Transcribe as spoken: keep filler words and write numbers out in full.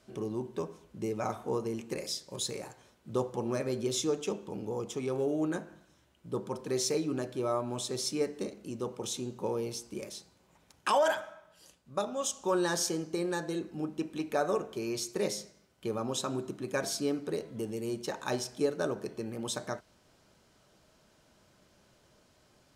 producto debajo del tres, o sea, dos por nueve, dieciocho, pongo ocho, llevo una, dos por tres, seis, una que llevábamos es siete y dos por cinco es diez. Ahora, vamos con la centena del multiplicador, que es tres, que vamos a multiplicar siempre de derecha a izquierda lo que tenemos acá.